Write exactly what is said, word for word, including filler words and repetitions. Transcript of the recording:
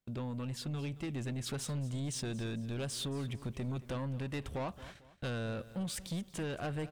dans, dans les sonorités des années soixante-dix, de, de la soul, du côté Motown, de Détroit. Euh, on se quitte avec